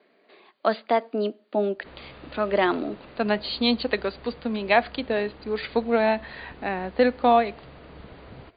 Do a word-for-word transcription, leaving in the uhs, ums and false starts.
Ostatni punkt programu. To naciśnięcie tego spustu migawki to jest już w ogóle e, tylko jak